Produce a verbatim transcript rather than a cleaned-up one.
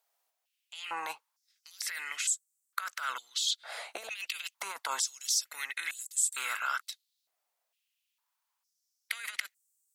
Onni, masennus, kataluus ilmentyvät tietoisuudessa kuin yllätysvieraat. Toivotat